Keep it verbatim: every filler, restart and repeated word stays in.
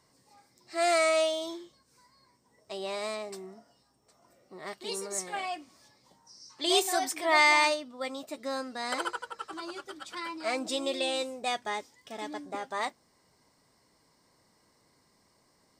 Hi! Ayan. Ang aking Please subscribe. Mga... Please subscribe. Juanita Gomba. My YouTube channel. And Ginilyn dapat. Karapat dapat.